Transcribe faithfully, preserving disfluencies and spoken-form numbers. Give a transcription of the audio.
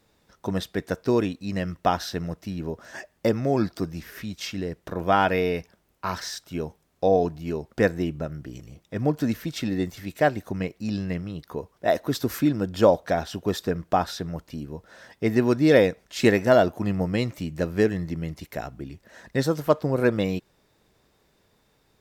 come spettatori in impasse emotivo. È molto difficile provare astio, odio per dei bambini. È molto difficile identificarli come il nemico. Eh, questo film gioca su questo impasse emotivo e devo dire ci regala alcuni momenti davvero indimenticabili. Ne è stato fatto un remake